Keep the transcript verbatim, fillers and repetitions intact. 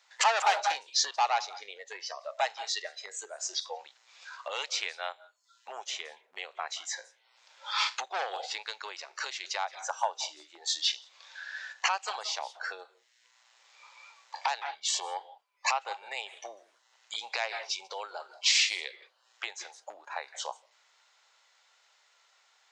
它的半径是八大行星里面最小的，半径是两千四百四十公里，而且呢，目前没有大气层。不过我先跟各位讲，科学家一直好奇的一件事情，它这么小颗，按理说它的内部应该已经都冷却了，变成固态状。